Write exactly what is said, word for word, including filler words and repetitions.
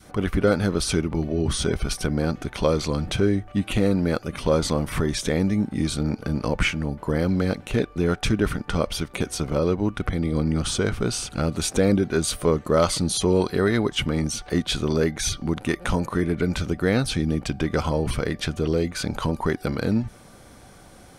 But if you don't have a suitable wall surface to mount the clothesline to, you can mount the clothesline freestanding using an optional ground mount kit. There are two different types of kits available depending on your surface. Uh, the standard is for grass and soil area, which means each of the legs would get concreted into the ground, so you need to dig a hole for each of the legs and concrete them in.